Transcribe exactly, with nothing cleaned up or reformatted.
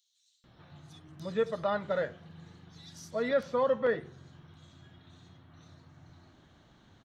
मुझे प्रदान करें। और ये सौ रुपये